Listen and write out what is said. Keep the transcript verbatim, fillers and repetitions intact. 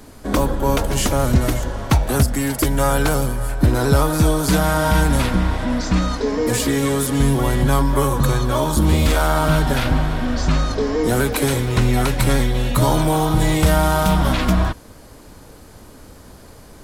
Up, up, inshallah. Just give it in our love. And I love Zozana. If she use me when I'm broken, knows me harder. You're a king, you're a king. Come on me, I'm